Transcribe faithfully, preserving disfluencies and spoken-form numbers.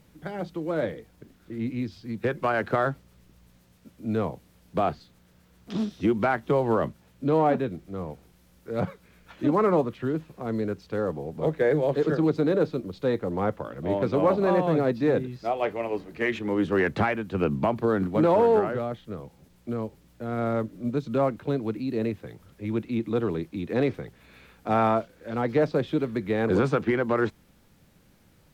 passed away. He, he's he, hit by a car? No. Bus. You backed over him? No, I didn't. No. Uh, you want to know the truth? I mean, it's terrible. But okay, well, it, sure. It was an innocent mistake on my part. I mean, because oh, no. it wasn't anything oh, I did. Geez. Not like one of those vacation movies where you tied it to the bumper and went for a drive? No, gosh, no. No. Uh, this dog, Clint, would eat anything. He would eat, literally eat anything. Uh, and I guess I should have began Is with... this a peanut butter...